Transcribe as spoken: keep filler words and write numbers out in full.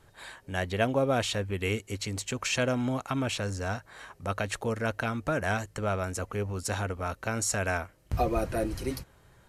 nagira ngo abashabire ekintu cyo kusharamu amashaza bakakikorera Kampala tebabanza kwebuza haruba kansara abatandikire